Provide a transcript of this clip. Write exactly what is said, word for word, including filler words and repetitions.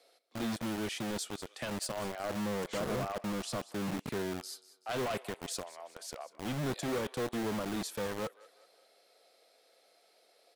leaves me wishing this was a ten-song album or a double sure. album or something, because I like every song on this album. Even the two I told you were my least favorite,